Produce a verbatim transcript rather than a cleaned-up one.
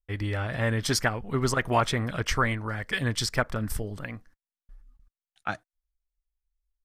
idea, and it just got, it was like watching a train wreck, and it just kept unfolding. I